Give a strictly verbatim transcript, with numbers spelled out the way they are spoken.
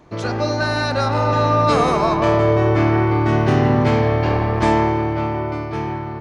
trouble at all.